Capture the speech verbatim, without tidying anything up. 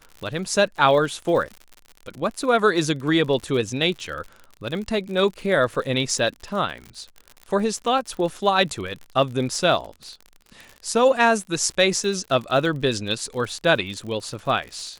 let him set hours for it. But whatsoever is agreeable to his nature, let him take no care for any set times, for his thoughts will fly to it of themselves. So as the spaces of other business or studies will suffice.